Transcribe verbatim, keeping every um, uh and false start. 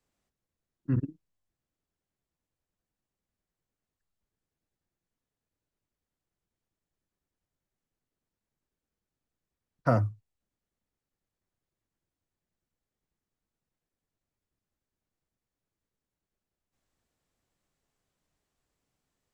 Hı hı. Ha.